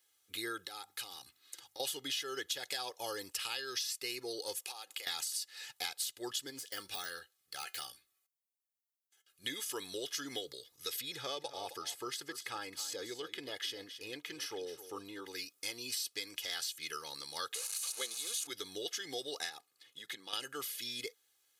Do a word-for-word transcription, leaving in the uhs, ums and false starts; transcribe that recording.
gear dot com. Also, be sure to check out our entire stable of podcasts at sportsmans empire dot com. New from Moultrie Mobile, the Feed Hub offers first-of-its-kind cellular connection and control for nearly any spin cast feeder on the market. When used with the Moultrie Mobile app, you can monitor feed